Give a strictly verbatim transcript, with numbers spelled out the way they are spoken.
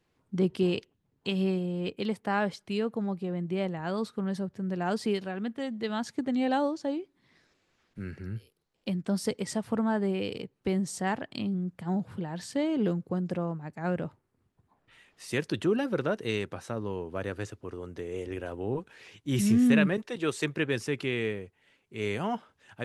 de que eh, él estaba vestido como que vendía helados con esa opción de helados y realmente de más que tenía helados ahí. Ujú. Entonces, esa forma de pensar en camuflarse lo encuentro macabro. Cierto, yo la verdad he pasado varias veces por donde él grabó y Mm, sinceramente yo siempre pensé que, eh, oh,